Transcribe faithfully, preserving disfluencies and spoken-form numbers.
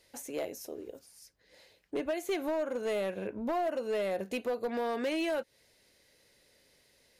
hacía eso, Dios. Me parece border, border, tipo como medio...